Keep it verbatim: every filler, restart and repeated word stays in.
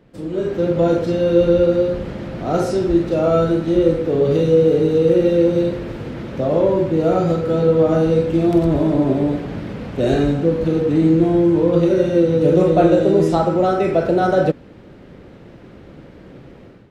सुनत बच अस विचार जे तोहे, तो ब्याह करवाए क्यों तैं दुख दीनों मोहे। जदों पंडित नूं सतगुरां दे बचनां दा